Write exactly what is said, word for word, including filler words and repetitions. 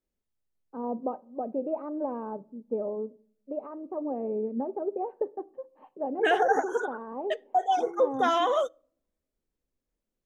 À, bọn bọn chị đi ăn là kiểu đi ăn xong rồi nói xấu sếp rồi nói xấu là không phải, nhưng Không mà có.